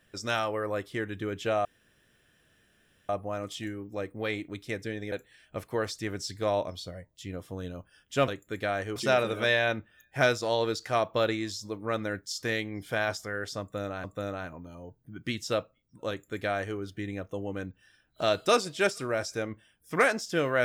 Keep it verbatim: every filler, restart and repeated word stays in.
Because now we're like here to do a job. Why don't you like wait? We can't do anything. But of course, Steven Seagal. I'm sorry, Gino Felino. Jump like the guy who's out of the van, has all of his cop buddies run their sting faster or something. Something I don't know. Beats up like the guy who was beating up the woman. Uh, doesn't just arrest him. Threatens to arrest.